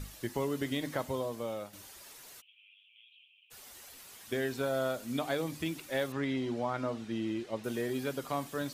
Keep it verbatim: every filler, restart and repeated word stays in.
Before we begin, a couple of... Uh, there's a... No, I don't think every one of the of the ladies at the conference